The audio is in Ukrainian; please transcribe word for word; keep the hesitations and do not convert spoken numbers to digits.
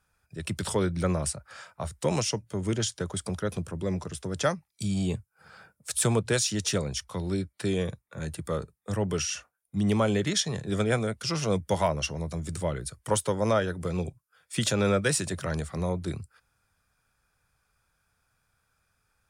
які підходять для НАСА, а в тому, щоб вирішити якусь конкретну проблему користувача. І в цьому теж є челендж, коли ти типу, робиш мінімальне рішення, і я не кажу, що воно погано, що воно там відвалюється. Просто вона якби, ну, фіча не на десять екранів, а на один.